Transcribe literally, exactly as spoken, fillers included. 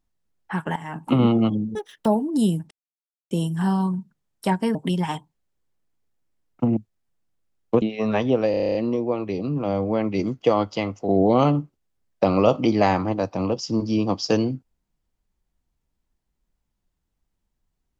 hoặc là cũng Ừm. tốn nhiều tiền hơn cho cái việc đi làm. Ừm. Thì nãy giờ là em nêu quan điểm là quan điểm cho trang của tầng lớp đi làm hay là tầng lớp sinh viên học sinh?